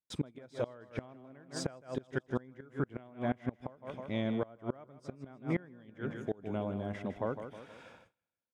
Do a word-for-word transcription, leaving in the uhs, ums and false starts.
My guests are John Leonard, South District Ranger for Denali National Park, and Roger Robinson, Mountaineering Ranger for Denali National Park.